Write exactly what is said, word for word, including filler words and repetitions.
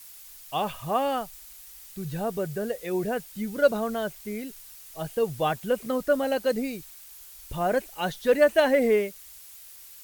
आहा! तुझ्याबद्दल एवढ्या तीव्र भावना असतील असं वाटलंच नव्हतं मला कधी. फारच आश्चर्याचं आहे हे.